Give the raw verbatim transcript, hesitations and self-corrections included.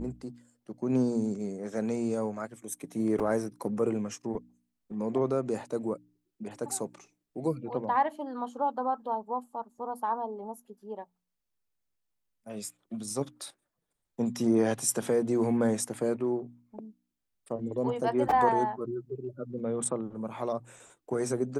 إن أنت تكوني غنية ومعاكي فلوس كتير وعايزة تكبري المشروع. الموضوع ده بيحتاج وقت، بيحتاج صبر وجهد وانت طبعا. عارف المشروع ده برضو هيوفر فرص عمل لناس كتيرة. عايز بالظبط، أنت هتستفادي وهم هيستفادوا، مم. فالموضوع ويبقى محتاج كده. يكبر يكبر يكبر لحد ما يوصل لمرحلة كويسة جدا.